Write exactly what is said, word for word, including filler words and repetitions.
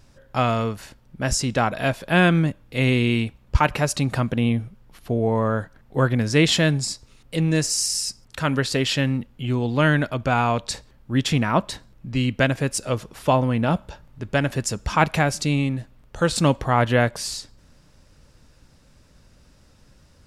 of Messy dot f m, a podcasting company for organizations. In this conversation, you'll learn about reaching out, the benefits of following up, the benefits of podcasting, personal projects.